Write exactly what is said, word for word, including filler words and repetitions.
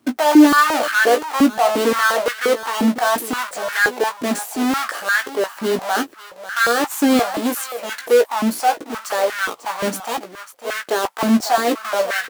भारतको तमिलनाडुको तेन्कासी जिल्लाको पश्चिमी घाटको फेदमा आठ सय बीस फिटको औसत उचाइमा अवस्थित एउटा पञ्चायत नगर